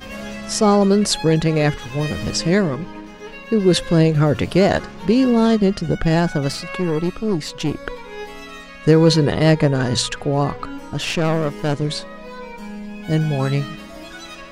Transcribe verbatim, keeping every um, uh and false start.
Solomon, sprinting after one of his harem, who was playing hard to get, beelined into the path of a security police jeep. There was an agonized squawk, a shower of feathers, and mourning.